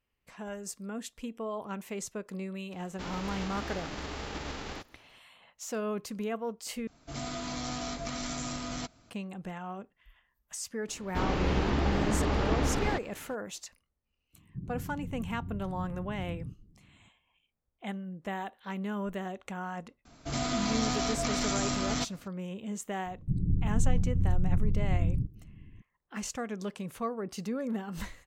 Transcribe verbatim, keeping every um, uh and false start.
because most people on Facebook knew me as an online marketer. So to be able to talking about spirituality was a little scary at first. But a funny thing happened along the way, and that I know that God knew that this was the right direction for me, is that as I did them every day, I started looking forward to doing them.